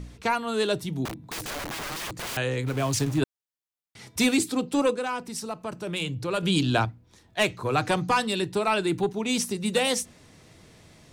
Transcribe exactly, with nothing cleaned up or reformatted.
canone della tivù, eh, l'abbiamo sentita. Ti ristrutturo gratis l'appartamento, la villa. Ecco la campagna elettorale dei populisti di destra